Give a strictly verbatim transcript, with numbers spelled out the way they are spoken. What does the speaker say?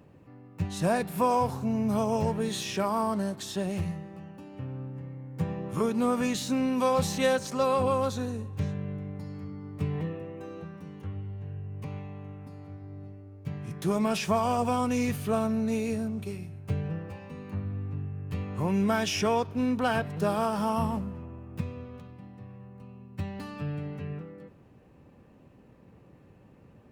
Seit Wochen hab ich's schon nicht gesehen. Wollt nur wissen, was jetzt los ist. Ich tu mir schwer, wenn ich flanieren geh. Und mein Schatten bleibt daheim.